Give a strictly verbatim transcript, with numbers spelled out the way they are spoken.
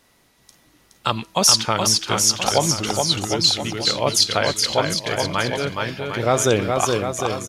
Am Osthang des Trombels liegt der Ortsteil der Gemeinde Grasellenbach.